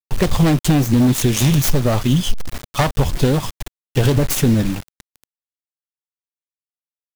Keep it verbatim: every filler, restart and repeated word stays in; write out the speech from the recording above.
quatre-vingt-quinze de Monsieur Gilles Savary, rapporteur et rédactionnel.